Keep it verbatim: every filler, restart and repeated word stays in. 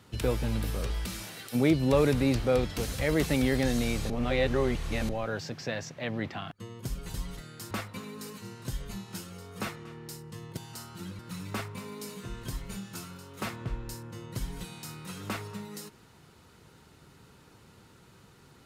built into the boat. And we've loaded these boats with everything you're going to need. When they get ready, you get water success every time.